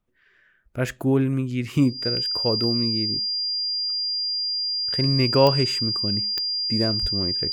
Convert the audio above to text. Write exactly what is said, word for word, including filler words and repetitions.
براش گل میگیرید، براش کادو میگیرید، خیلی نگاهش میکنید. دیدم تو محیط